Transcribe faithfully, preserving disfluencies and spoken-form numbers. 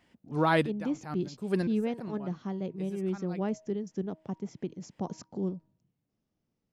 ride in this speech, Vancouver. And he went on the highlight many reasons why students do not participate in sports school.